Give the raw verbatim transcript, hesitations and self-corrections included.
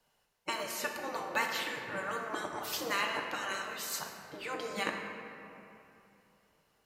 Elle est cependant battue le lendemain en finale par la Russe Yuliya